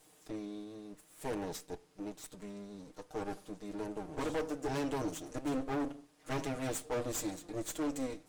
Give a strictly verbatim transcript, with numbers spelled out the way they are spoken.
the fairness that needs to be accorded to the landowners. What about the, the landowners? They've been owed rent arrears policies, and it's twenty